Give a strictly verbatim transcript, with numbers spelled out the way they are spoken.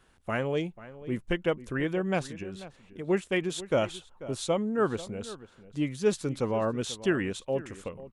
Finally, we've picked up three of their messages in which they discuss, with some nervousness, the existence of our mysterious ultrophone.